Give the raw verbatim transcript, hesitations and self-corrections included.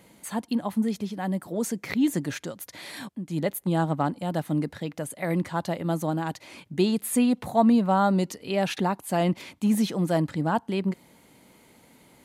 Es hat ihn offensichtlich in eine große Krise gestürzt. Die letzten Jahre waren eher davon geprägt, dass Aaron Carter immer so eine Art B C-Promi war mit eher Schlagzeilen, die sich um sein Privatleben